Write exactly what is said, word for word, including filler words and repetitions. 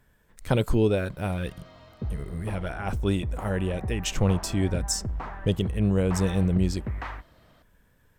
kind of cool that uh, we have an athlete already at age twenty-two that's making inroads in the music